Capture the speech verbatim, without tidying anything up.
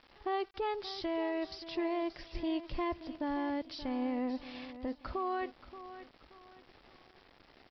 Against Sheriff's tricks he kept the chair. The court